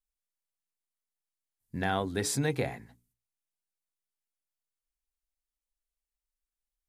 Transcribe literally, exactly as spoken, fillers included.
Now listen again.